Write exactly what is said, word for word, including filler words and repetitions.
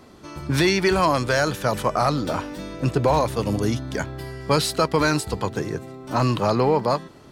Vi vill ha en välfärd för alla, inte bara för de rika. Rösta på Vänsterpartiet. Andra lovar.